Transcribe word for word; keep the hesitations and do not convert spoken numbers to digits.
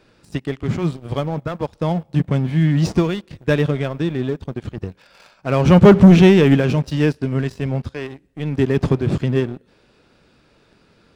C'est quelque chose vraiment d'important du point de vue historique d'aller regarder les lettres de Friedel. Alors Jean-Paul Pouget a eu la gentillesse de me laisser montrer une des lettres de Friedel